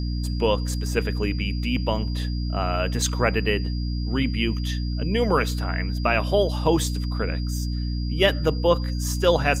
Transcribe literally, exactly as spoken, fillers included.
book specifically be debunked, uh, discredited, rebuked uh, numerous times by a whole host of critics. Yet the book still has